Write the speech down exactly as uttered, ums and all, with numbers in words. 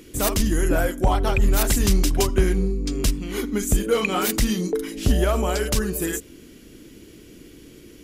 Disappear like water in a sink. But then mm-hmm. me sit down and think, she a my princess.